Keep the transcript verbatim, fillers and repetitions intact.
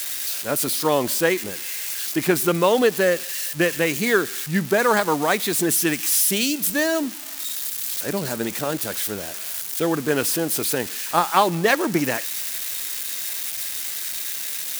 That's a strong statement. Because the moment that, that they hear, you better have a righteousness that exceeds them, they don't have any context for that. There would have been a sense of saying, I'll never be that.